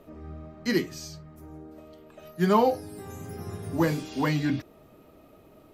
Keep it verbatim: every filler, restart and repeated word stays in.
It is. You know, when when you